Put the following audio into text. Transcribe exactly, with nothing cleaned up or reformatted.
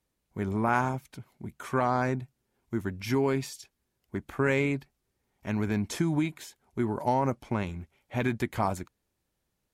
We laughed, we cried, we rejoiced, we prayed, and within two weeks we were on a plane headed to Kazakhstan.